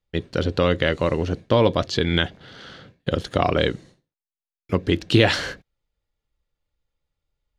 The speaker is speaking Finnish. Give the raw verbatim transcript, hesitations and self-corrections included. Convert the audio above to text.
mittaiset oikeakorkuiset tolpat sinne, jotka oli no pitkiä.